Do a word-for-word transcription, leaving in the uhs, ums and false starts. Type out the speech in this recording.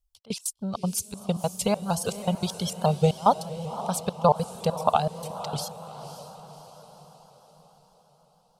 wichtigsten uns ein bisschen erzählen, was ist dein wichtigster Wert? Was bedeutet der vor allem für dich?